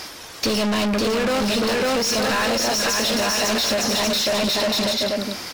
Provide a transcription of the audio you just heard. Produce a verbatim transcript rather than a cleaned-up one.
Die Gemeinde Ohlsdorf liegt am Fluss Radix zwischen Wasserstetten und Rheinstetten.